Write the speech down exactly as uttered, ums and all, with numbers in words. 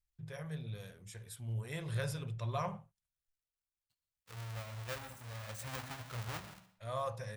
بتعمل آه، مش اسمه ايه الغاز اللي بتطلعه؟ الغاز ثاني اكسيد الكربون. اه،